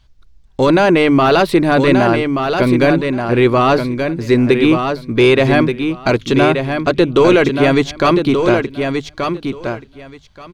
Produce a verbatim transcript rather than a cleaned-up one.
ਉਨ੍ਹਾਂ ਨੇ ਮਾਲਾ ਸਿਨਹਾ ਦੇ ਨਾਲ ਕੰਗਨ, ਰਿਵਾਜ਼, ਜ਼ਿੰਦਗੀ, ਬੇਰਹਿਮ, ਅਰਚਨਾ ਅਤੇ ਦੋ ਲੜਕੀਆਂ ਵਿੱਚ ਕੰਮ ਕੀਤਾ।